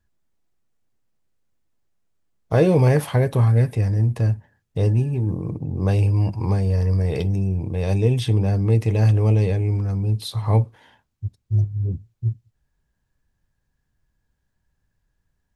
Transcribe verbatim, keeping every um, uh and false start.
ايوه، ما هي في حاجات وحاجات يعني انت، يعني ما يهم ما يعني ما يقل ما يقللش من أهمية الأهل ولا يقلل من أهمية الصحاب.